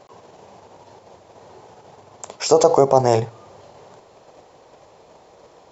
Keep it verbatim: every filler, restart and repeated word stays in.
что такое панель